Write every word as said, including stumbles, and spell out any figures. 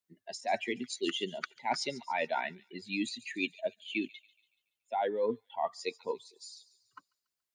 a saturated solution of potassium iodide is used to treat acute thyrotoxicosis.